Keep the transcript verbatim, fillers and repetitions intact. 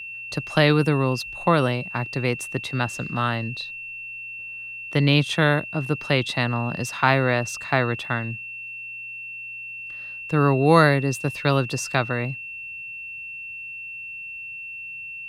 To play with the rules poorly activates the tumescent mind. The nature of the play channel is high risk, high return. The reward is the thrill of discovery.